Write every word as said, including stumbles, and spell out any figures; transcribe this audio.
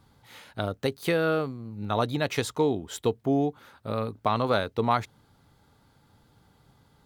Teď naladí na českou stopu pánové Tomáš